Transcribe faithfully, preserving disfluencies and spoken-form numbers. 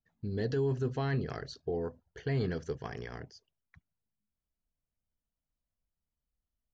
Meadow of the Vineyards or Plain of the Vineyards.